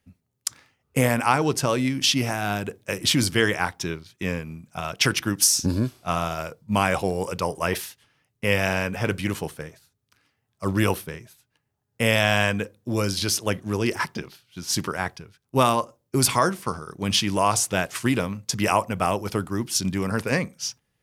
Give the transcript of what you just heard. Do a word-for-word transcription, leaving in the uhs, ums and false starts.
And I will tell you, she had she was very active in uh, church groups mm-hmm. uh, my whole adult life, and had a beautiful faith, a real faith, and was just like really active, just super active. Well, it was hard for her when she lost that freedom to be out and about with her groups and doing her things.